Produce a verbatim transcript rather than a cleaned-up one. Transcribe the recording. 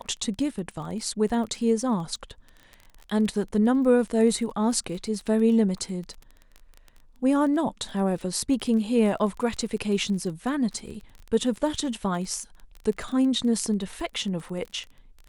to give advice without he is asked, and that the number of those who ask it is very limited. We are not, however, speaking here of gratifications of vanity, but of that advice, the kindness and affection of which